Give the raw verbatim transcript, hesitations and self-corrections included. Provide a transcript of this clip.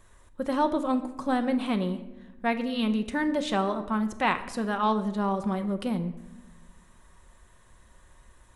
With the help of Uncle Clem and Henny, Raggedy Andy turned the shell upon its back so that all of the dolls might look in.